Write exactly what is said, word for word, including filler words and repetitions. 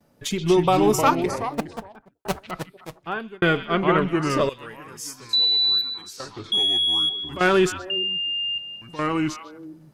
cheap little bottle of sake. I'm gonna, I'm gonna, I'm gonna celebrate this. Celebrate this. Finally, finally.